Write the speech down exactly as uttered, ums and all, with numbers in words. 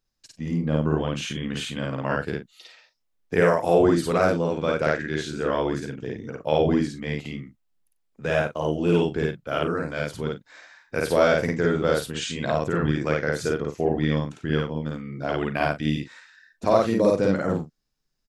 the number one shooting machine on the market. They are always, what I love about Doctor Dish is they're always innovating. They're always making that a little bit better. And that's what, that's why I think they're the best machine out there. We, like I said before, we own three of them, and I would not be talking about them